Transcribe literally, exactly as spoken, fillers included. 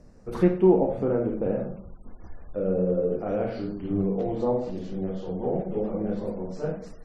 Très tôt orphelin de père, euh, à l'âge de onze ans, si mes souvenirs sont bons, donc en mille neuf cent trente-sept,